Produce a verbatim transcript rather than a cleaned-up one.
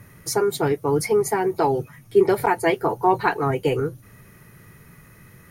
深水埗青山道見到發仔哥哥拍外景